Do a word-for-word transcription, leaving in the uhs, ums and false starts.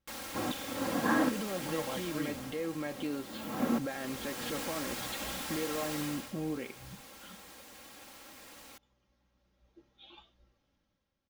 It was that he met Dave Matthews Band saxophonist Leroy Murray.